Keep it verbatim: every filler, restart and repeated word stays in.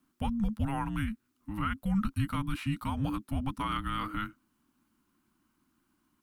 पद्म पुराण में वैकुंठ एकादशी का महत्व बताया गया है।